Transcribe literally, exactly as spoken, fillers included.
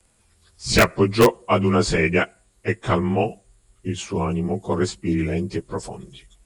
Si appoggiò ad una sedia e calmò il suo animo con respiri lenti e profondi.